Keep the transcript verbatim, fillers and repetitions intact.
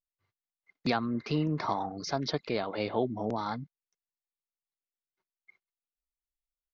任天堂新出嘅遊戲好唔好玩